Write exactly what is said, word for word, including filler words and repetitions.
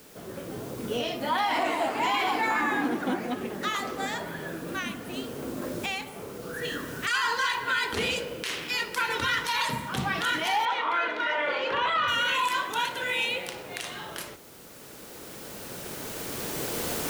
Yeah, good. I love my D S T. I like my D in front of my S. All right, my S in front of my D. All right, one, three.